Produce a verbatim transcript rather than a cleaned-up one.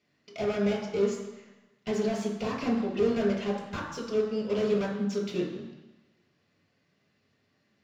aber nett ist, also dass sie gar kein Problem damit hat, abzudrücken oder jemanden zu töten.